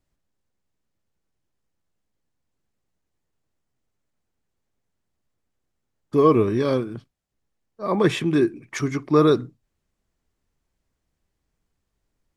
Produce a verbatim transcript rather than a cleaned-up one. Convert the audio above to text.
Doğru ya, ama şimdi çocuklara